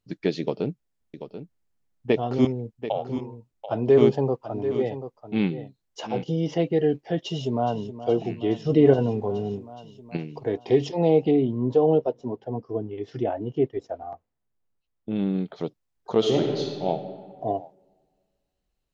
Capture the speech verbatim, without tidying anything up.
느껴지거든. 이거든. 근데 그, 나는, 근데 어, 그, 나는 어, 반대로 그, 생각하는 반대로 게 생각하는 음, 게 음, 자기 세계를 펼치지만 결국 음, 예술이라는 거는 음, 그래, 대중에게 인정을 받지 못하면 그건 예술이 아니게 되잖아. 음, 그렇, 그럴 수도 그게 있지. 어, 어,